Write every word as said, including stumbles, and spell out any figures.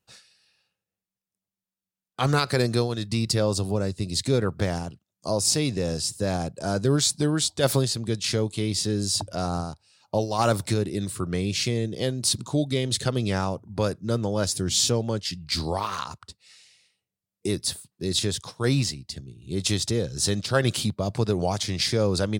I'm not going to go into details of what I think is good or bad. I'll say this, that uh, there was there was definitely some good showcases, uh, a lot of good information, and some cool games coming out. But nonetheless, there's so much dropped. It's it's just crazy to me. It just is. And trying to keep up with it, watching shows. I mean,